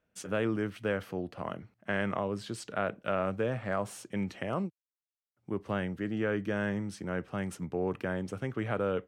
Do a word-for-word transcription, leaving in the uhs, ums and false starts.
So they lived there full time. And I was just at uh, their house in town. We were playing video games, you know, playing some board games. I think we had a